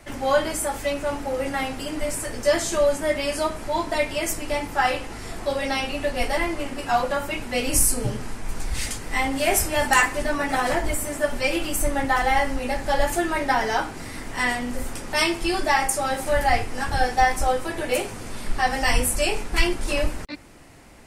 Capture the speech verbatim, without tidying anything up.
The world is suffering from COVID nineteen. This just shows the rays of hope that yes, we can fight COVID nineteen together and we'll be out of it very soon. And yes, we are back with the mandala. This is the very recent mandala. I have made a colorful mandala. And thank you. That's all for right now. Uh, that's all for today. Have a nice day. Thank you.